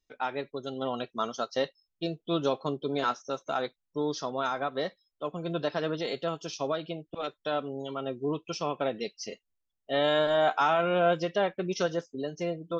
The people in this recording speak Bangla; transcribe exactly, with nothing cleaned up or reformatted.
আগের প্রজন্মের অনেক মানুষ আছে, কিন্তু যখন তুমি আস্তে আস্তে আরেকটু সময় আগাবে তখন কিন্তু দেখা যাবে যে এটা হচ্ছে সবাই কিন্তু একটা উম, মানে গুরুত্ব সহকারে দেখছে। আহ, আর যেটা একটা বিষয় যে ফ্রিল্যান্সিং কিন্তু